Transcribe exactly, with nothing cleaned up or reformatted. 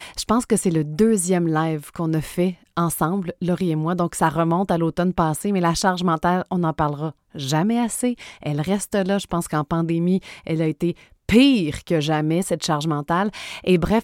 Je pense que c'est le deuxième live qu'on a fait ensemble, Laurie et moi, donc ça remonte à l'automne passé, mais la charge mentale, on n'en parlera jamais assez. Elle reste là, je pense qu'en pandémie, elle a été pire que jamais, cette charge mentale. Et bref,